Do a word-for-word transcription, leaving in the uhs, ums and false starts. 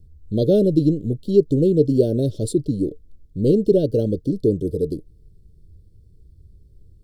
மகாநதியின் முக்கிய துணை நதியான ஹசுதியோ மேந்திரா கிராமத்தில் தோன்றுகிறது.